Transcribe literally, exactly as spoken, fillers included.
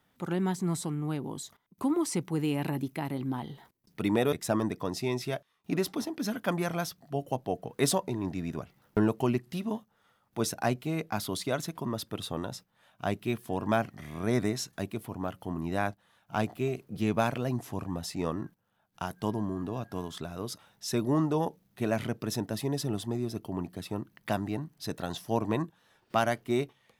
problemas no son nuevos. ¿Cómo se puede erradicar el mal? Primero, examen de conciencia y después empezar a cambiarlas poco a poco. Eso en lo individual. En lo colectivo, pues hay que asociarse con más personas, hay que formar redes, hay que formar comunidad, hay que llevar la información a todo mundo, a todos lados. Segundo, que las representaciones en los medios de comunicación cambien, se transformen para que